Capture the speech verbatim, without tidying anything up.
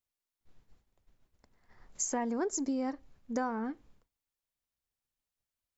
салют сбер да